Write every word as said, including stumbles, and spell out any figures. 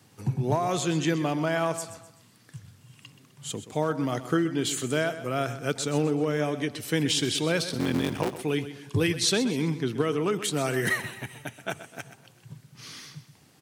lozenge in my mouth. So pardon my crudeness for that, but I, that's the only way I'll get to finish this lesson and then hopefully lead singing because Brother Luke's not here.